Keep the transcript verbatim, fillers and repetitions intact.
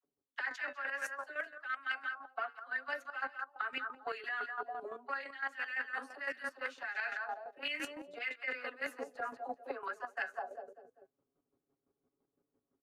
ताचे परस चड कामाक खंय वचपाक आमी पयला मुंबय ना जाल्यार दुसरे दुसरे शाराक जे रेल्वे सिस्टम खूब फेमस आसा